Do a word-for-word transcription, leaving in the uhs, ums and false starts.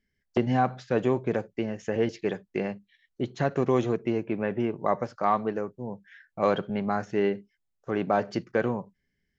जिन्हें आप सजो के रखते हैं, सहेज के रखते हैं। इच्छा तो रोज होती है कि मैं भी वापस गांव में लौटूं और अपनी माँ से थोड़ी बातचीत करूं,